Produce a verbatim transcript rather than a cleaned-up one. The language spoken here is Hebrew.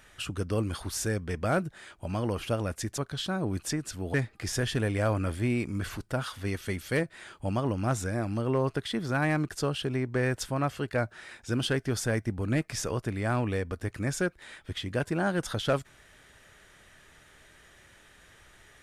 שהוא גדול מכוסה בבד, הוא אמר לו, אפשר להציץ בבקשה? הוא הציץ, והוא רואה כיסא של אליהו הנביא מפותח ויפהפה. הוא אמר לו, מה זה? הוא אמר לו, תקשיב, זה היה המקצוע שלי בצפון אפריקה. זה מה שהייתי עושה, הייתי בונה כיסאות אליהו לבתי כנסת, וכשהגעתי לארץ חשב